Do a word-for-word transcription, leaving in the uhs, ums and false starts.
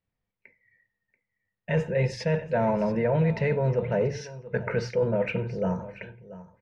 As they sat down on the only table in the place, the crystal merchant laughed.